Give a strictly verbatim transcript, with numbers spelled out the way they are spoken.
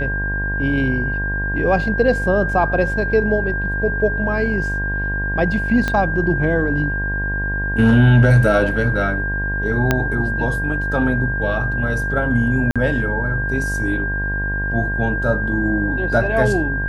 E eu acho interessante, sabe? Parece que é aquele momento que ficou um pouco mais, mais difícil a vida do Harry ali. Hum, verdade, verdade. Eu, eu Gostei. gosto muito também do quarto, mas para mim o melhor é o terceiro, por conta O do da terceiro é questão. o.